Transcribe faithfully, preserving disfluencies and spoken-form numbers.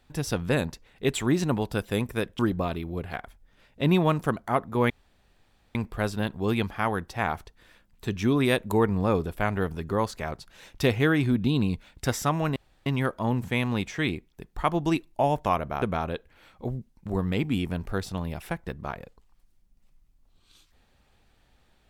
this event, it's reasonable to think that everybody would have. Anyone from outgoing President William Howard Taft to Juliette Gordon Low, the founder of the Girl Scouts, to Harry Houdini, to someone in your own family tree, they probably all thought about, about it, or were maybe even personally affected by it.